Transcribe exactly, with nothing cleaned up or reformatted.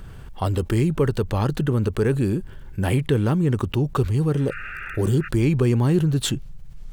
அந்த பேய் படத்த பார்த்துட்டு வந்த பிறகு நைட்டெல்லாம் எனக்கு தூக்கமே வரல, ஒரே பேய் பயமா இருந்துச்சு.